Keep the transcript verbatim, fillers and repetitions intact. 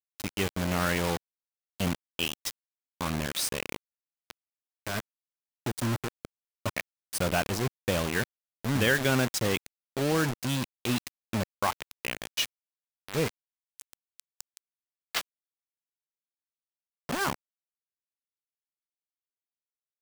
to give Minario an eight on their save. Okay. Okay, so that is a failure. Mm. They're gonna take four d eight necrotic damage. Wait. Wow.